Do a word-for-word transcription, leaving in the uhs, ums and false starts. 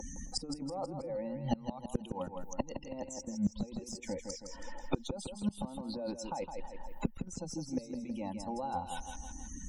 So they brought the bear in and locked the door, and it danced and played its tricks. But just when the fun was at its height, the princess's maid began to laugh.